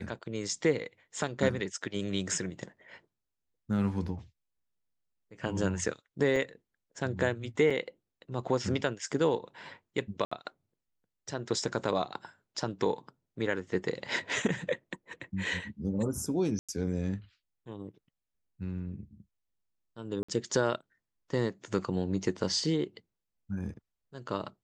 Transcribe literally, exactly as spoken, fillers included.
確認して、さんかいめでスクリーニングするみたいな。なるほど。って感じなんですよ。で、さんかい見て、まあ考察見たんですけど、やっぱ、ちゃんとした方は、ちゃんと見られてて。あれすごいんですよね。うん。うん。なんでめちゃくちゃテネットとかも見てたし、はい。なんか、